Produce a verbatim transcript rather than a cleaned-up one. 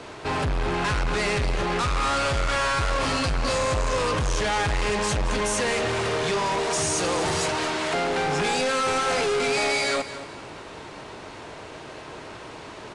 I've been all around the globe trying to protect your soul. We are